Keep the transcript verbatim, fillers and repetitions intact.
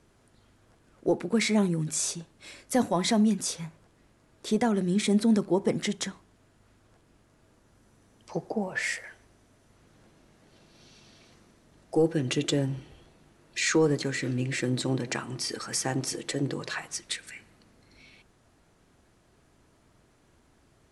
我不过是让永琪在皇上面前提到了明神宗的国本之争。不过是。国本之争，说的就是明神宗的长子和三子争夺太子之位。